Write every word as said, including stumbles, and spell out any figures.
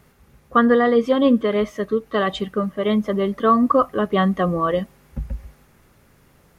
Quando la lesione interessa tutta la circonferenza del tronco, la pianta muore.